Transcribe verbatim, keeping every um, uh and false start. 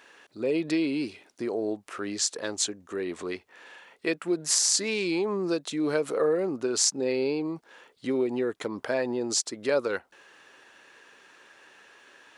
"Lady," the old priest answered gravely, "it would seem that you have earned this name, you and your companions together."